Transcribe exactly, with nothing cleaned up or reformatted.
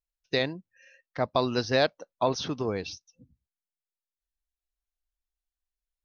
s'estén cap al desert al sud-oest.